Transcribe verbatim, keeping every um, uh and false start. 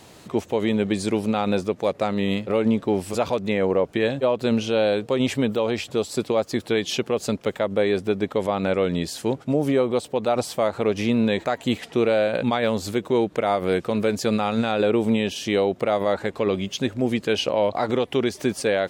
powinny być zrównane z dopłatami rolników w zachodniej Europie. I o tym, że powinniśmy dojść do sytuacji, w której trzy procent P K B jest dedykowane rolnictwu. Mówi o gospodarstwach rodzinnych, takich, które mają zwykłe uprawy konwencjonalne, ale również i o uprawach ekologicznych. Mówi też o agroturystyce,